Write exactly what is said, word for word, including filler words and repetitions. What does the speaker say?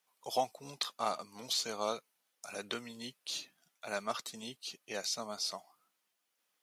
Rencontres à Montserrat, à la Dominique, à la Martinique et à Saint-Vincent.